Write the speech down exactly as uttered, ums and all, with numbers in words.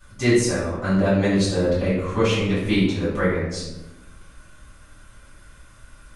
did so and administered a crushing defeat to the brigands.